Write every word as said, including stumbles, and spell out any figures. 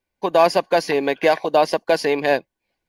खुदा सबका सेम है। क्या खुदा सबका सेम है?